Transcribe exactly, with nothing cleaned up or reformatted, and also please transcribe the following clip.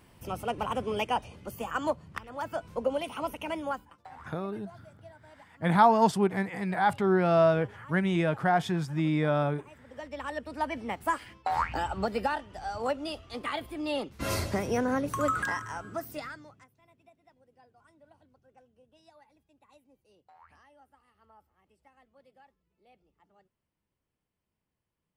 نوصلك بالعدد من اللايكات. بص يا عمو انا موافق وجمهورية حماسة كمان موافقة. Hell yeah. And how else would and and after uh, Remy uh, crashes the uh بوديجارد العيال بتطلب ابنك صح؟ بوديجارد وابني انت عرفت منين؟ يا نهار اسود. بص يا عمو اصل انا كده كده بوديجارد وعندي روح البوديجاردية وعرفت انت عايزني في ايه؟ ايوه صح يا حماسة هتشتغل بوديجارد لابني هتودي